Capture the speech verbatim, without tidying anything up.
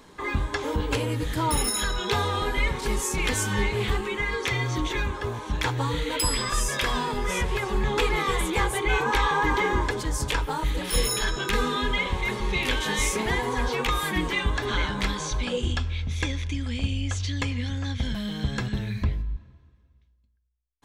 Baby, come on, just listen to me. Up on the bus, if you know what's happening, now just drop off the roof. Clap along if you feel like that's what you wanna do. There must be fifty ways to leave your lover.